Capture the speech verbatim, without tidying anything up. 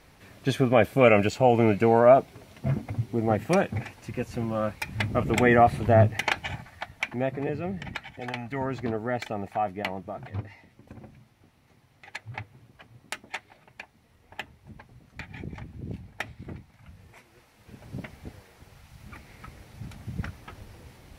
Just with my foot, I'm just holding the door up with my foot to get some uh, of the weight off of that mechanism, and then the door is going to rest on the five gallon bucket.